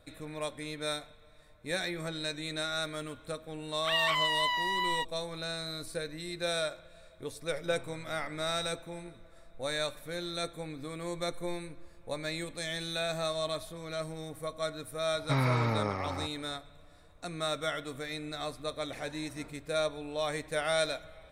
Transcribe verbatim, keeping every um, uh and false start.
رقيبا يا أيها الذين آمنوا اتقوا الله وقولوا قولا سديدا يصلح لكم أعمالكم ويغفر لكم ذنوبكم ومن يطع الله ورسوله فقد فاز فوزا عظيما. أما بعد، فإن أصدق الحديث كتاب الله تعالى